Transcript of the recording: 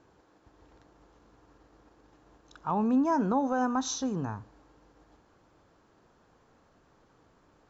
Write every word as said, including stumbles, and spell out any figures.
а у меня новая машина